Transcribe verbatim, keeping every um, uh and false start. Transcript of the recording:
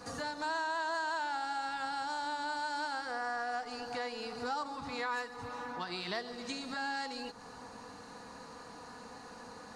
السماء كيف رفعت وإلى الجبال